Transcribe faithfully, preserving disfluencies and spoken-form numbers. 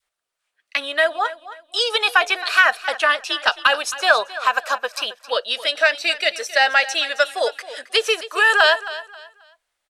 And you know what? Even if I didn't have a giant teacup, I would still have a cup of tea. What, you think I'm too good to stir my tea with a fork? This is Grilla!